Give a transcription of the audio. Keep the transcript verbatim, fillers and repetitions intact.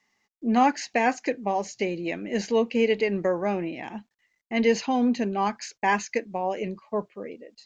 Knox Basketball Stadium is located in Boronia and is home to Knox Basketball Incorporated.